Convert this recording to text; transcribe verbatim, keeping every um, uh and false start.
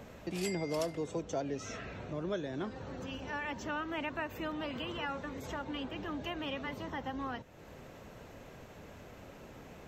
तीन हजार दो सौ चालीस नॉर्मल है ना जी। और अच्छा हुआ मेरा परफ्यूम मिल गया, ये आउट ऑफ स्टॉक नहीं थे क्योंकि मेरे पास ये खत्म हुआ।